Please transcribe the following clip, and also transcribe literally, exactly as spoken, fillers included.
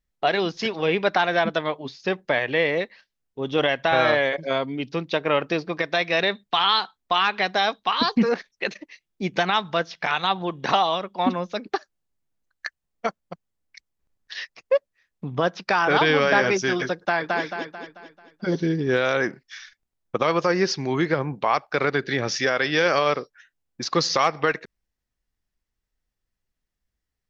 अरे उसी वही बताने जा रहा था मैं उससे पहले। वो जो रहता हाँ है अ, मिथुन चक्रवर्ती उसको कहता है कि अरे पा पा कहता है पा तो कहता है, इतना बचकाना बुढ़ा और कौन हो सकता है? बचकाना अरे भाई बुढ़ा कैसे हंसी। हो सकता है कोई? अरे यार, बताओ बताओ, ये इस मूवी का हम बात कर रहे थे, इतनी हंसी आ रही है, और इसको साथ बैठ